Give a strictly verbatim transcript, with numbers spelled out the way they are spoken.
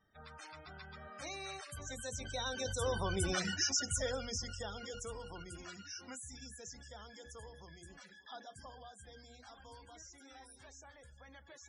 She said she can't get over me. She tell me she can't get over me. Me see said she can't get over me. Other powers than me above her. She especially when you pressure.